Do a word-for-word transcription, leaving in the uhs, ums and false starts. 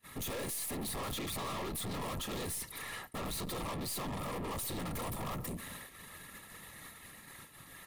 čo jesť, s tým som radšej išla na ulicu, nemala čo jesť, namiesto toho, aby som robila studené telefonáty.